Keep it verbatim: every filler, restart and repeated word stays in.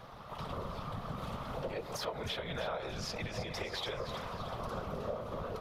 Yeah, so I'm going to show you now is it is the text chest.